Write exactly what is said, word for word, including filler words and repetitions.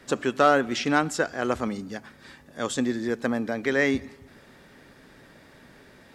più dare vicinanza alla famiglia. Eh, ho sentito direttamente anche lei.